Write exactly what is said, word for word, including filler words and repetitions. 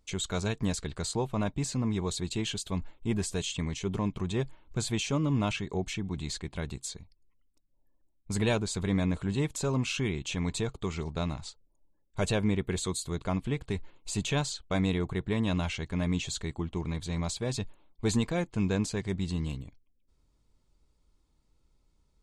Хочу сказать несколько слов о написанном его святейшеством и досточтимый Чодрон труде, посвященном нашей общей буддийской традиции. Взгляды современных людей в целом шире, чем у тех, кто жил до нас. Хотя в мире присутствуют конфликты, сейчас, по мере укрепления нашей экономической и культурной взаимосвязи, возникает тенденция к объединению.